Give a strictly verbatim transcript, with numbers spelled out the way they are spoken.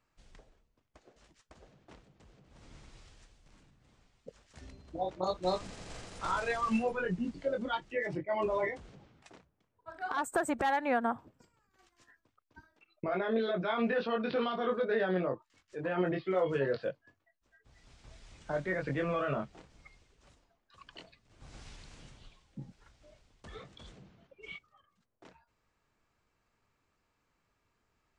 আরে আমার মোবাইলে ডিসপ্লে পুরো আটকে গেছে, কেমনটা লাগে? আস্তাছি, প্যারা নিও না। মানে আমি জাম দিয়ে শর্ট দিছি মাথার উপরে, দেখি আমি নক, এতে আমার ডিসপ্লে অফ হয়ে গেছে। আটকে গেছে, গেম লড়ে না।